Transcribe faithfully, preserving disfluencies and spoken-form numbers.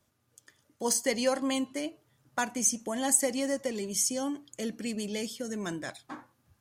Posteriormente, participó en la serie de televisión "El privilegio de mandar".